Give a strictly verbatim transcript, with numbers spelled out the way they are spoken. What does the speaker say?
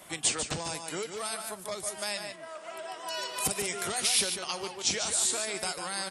To reply, good round from both men. For the aggression, I would just say that round